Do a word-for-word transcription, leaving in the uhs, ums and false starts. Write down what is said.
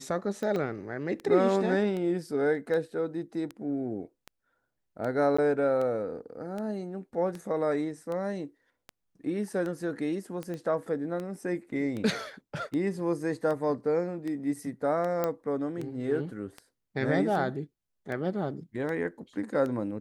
só cancelando. É meio triste, Não, né? nem isso. É questão de tipo, a galera. Ai, não pode falar isso. Ai, isso é não sei o que. Isso você está ofendendo a não sei quem. Isso você está faltando de, de citar pronomes Uhum. neutros. É Não é isso? verdade. É verdade. E aí é complicado, mano.